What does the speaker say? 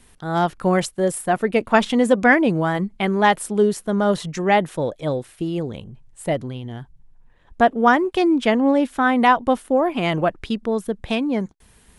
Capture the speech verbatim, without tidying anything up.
Of course, the suffragette question is a burning one and lets loose the most dreadful ill feeling, said Lena. But one can generally find out beforehand what people's opinions